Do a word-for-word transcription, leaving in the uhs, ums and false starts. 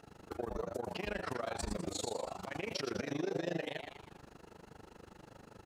or the organic horizon of the soil. By nature, they live in and